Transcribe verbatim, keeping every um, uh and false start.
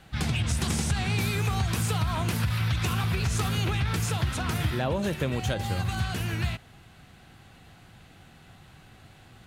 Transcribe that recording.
La voz de este muchacho.